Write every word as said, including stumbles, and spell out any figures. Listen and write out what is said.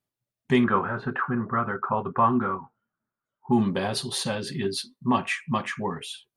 Bingo has a twin brother called Bongo, whom Basil says is much, much worse.